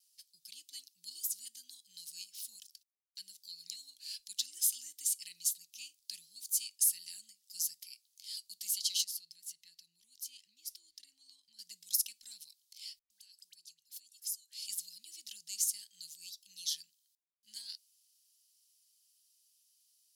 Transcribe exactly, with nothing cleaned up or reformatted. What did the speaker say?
укріплень було зведено новий форт, а навколо нього почали селитись ремісники, торговці, селяни, козаки. У тисяча шістсот двадцять п'ятому році місто отримало Магдебурзьке право. Так, подібно Феніксу, із вогню відродився новий Ніжин. На